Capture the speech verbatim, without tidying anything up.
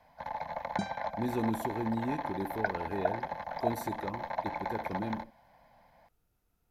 Mais on ne saurait nier que l'effort est réel, conséquent et peut-être même